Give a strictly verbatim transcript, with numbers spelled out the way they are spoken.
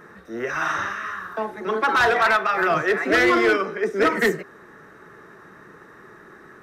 Yeah! Magpatalo ka na, Pablo. It's very you. It's very you.